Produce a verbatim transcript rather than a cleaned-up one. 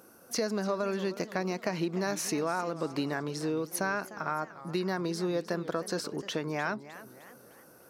Cia sme hovorili, že je taká nejaká hybná sila alebo dynamizujúca a dynamizuje ten proces učenia.